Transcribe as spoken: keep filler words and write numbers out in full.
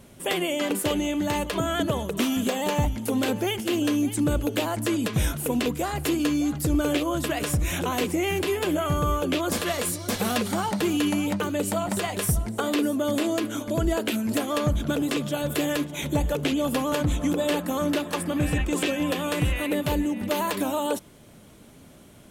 Friday son him like man of the year. From my Bentley to my Bugatti, from Bugatti to my Rolls Royce. I thank you, Lord, no stress. I'm happy, I'm a success. I'm number one, on your countdown. My music drive them like a billion van. You better count up, cause my music is going on. I never look back, cause